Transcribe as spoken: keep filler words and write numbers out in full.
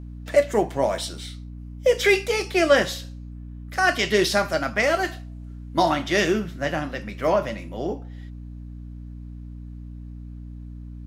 Petrol prices. It's ridiculous. Can't you do something about it? Mind you, they don't let me drive anymore.